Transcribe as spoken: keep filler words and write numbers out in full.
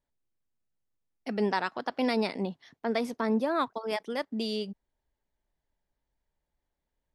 Eh, bentar aku tapi nanya nih, Pantai Sepanjang aku lihat-lihat di